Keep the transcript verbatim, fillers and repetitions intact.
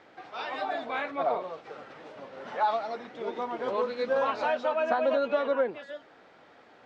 সামনে জন্য দোয়া করবেন।